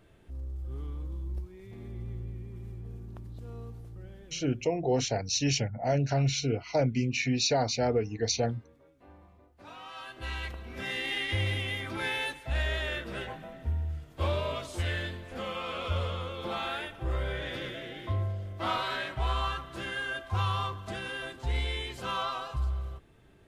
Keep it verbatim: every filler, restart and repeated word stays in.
是中国陕西省安康市汉滨区下辖的一个乡。